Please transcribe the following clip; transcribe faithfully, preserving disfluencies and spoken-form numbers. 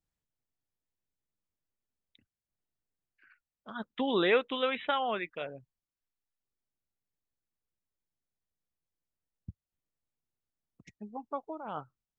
Ah, tu leu? Tu leu isso aonde, cara? Eu vou procurar.